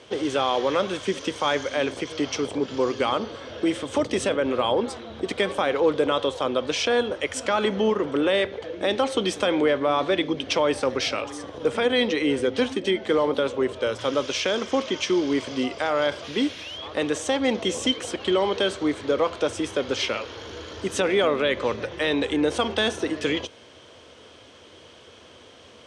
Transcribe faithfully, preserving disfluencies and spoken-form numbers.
It's a one fifty-five L fifty-two smoothbore gun with forty-seven rounds. It can fire all the NATO standard shell, Excalibur, V L E P, and also this time we have a very good choice of shells. The fire range is thirty-three kilometers with the standard shell, forty-two with the R F B, and seventy-six kilometers with the rocket assisted shell. It's a real record, and in some tests it reached